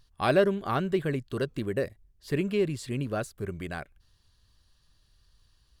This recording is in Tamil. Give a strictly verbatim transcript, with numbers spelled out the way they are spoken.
அலறும் ஆந்தைகளைத் துரத்திவிட சிருங்கேரி ஸ்ரீநிவாஸ் விரும்பினார்.